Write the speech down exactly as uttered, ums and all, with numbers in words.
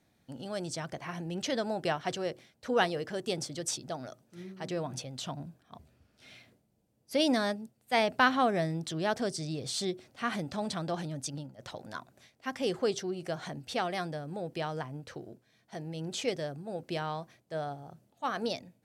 因为你只要给他很明确的目标，他就会突然有一颗电池就启动了，他就会往前冲。好，所以呢在八号人主要特质也是他很通常都很有经营的头脑，他可以绘出一个很漂亮的目标蓝图，很明确的目标的画面，